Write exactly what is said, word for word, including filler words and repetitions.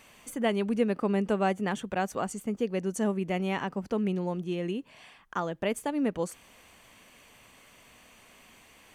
Teda nebudeme komentovať našu prácu asistentiek vedúceho vydania ako v tom minulom dieli, ale predstavíme pos...